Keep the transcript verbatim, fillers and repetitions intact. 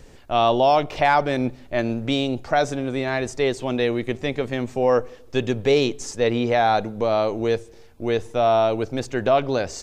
uh, log cabin and being president of the United States one day. We could think of him for the debates that he had uh, with with uh, with Mister Douglas